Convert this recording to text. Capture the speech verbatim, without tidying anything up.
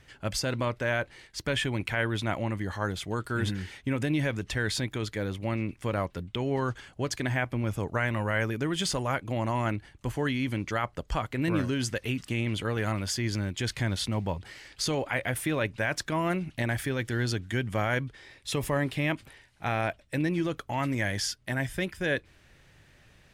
upset about that, especially when Kyra's not one of your hardest workers. Mm-hmm. You know, then you have the Tarasenko's got his one foot out the door. What's going to happen with Ryan O'Reilly? There was just a lot going on before you even drop the puck. And then right. you lose the eight games early on in the season, and it just kind of snowballed. So I, I feel like that's gone, and I feel like there is a good vibe so far in camp. Uh, and then you look on the ice, and I think that